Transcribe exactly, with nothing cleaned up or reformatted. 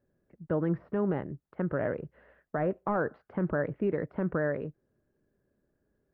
Building snowmen, temporary, right? Art, temporary. Theater, temporary.